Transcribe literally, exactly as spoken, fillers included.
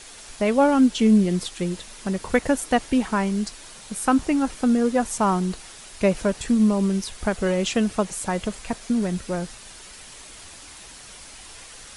They were on Union Street, when a quicker step behind, a something of familiar sound, gave her two moments' preparation for the sight of Captain Wentworth.